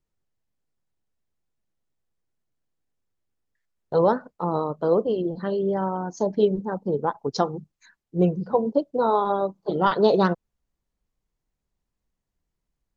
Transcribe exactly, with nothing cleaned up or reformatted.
Tớ á, ờ, tớ thì hay ờ, xem phim theo thể loại của chồng ấy. Mình thì không thích ờ, thể loại nhẹ nhàng.